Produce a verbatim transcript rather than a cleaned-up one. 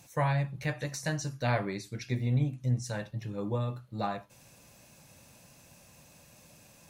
Fry kept extensive diaries which give unique insight into her work life.